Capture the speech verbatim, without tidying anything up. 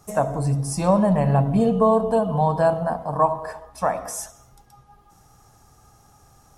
Sesta posizione nella Billboard Modern Rock Tracks.